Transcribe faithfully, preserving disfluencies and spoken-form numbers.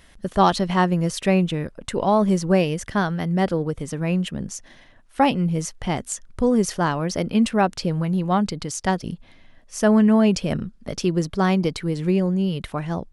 The thought of having a stranger to all his ways come and meddle with his arrangements, frighten his pets, pull his flowers, and interrupt him when he wanted to study, so annoyed him that he was blinded to his real need for help.